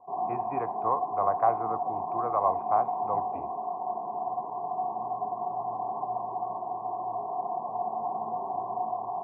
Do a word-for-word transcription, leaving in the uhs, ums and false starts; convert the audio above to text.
És director de la Casa de Cultura de l'Alfàs del Pi.